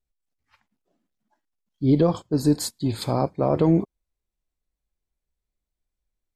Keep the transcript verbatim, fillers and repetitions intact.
Jedoch besitzt die Farbladung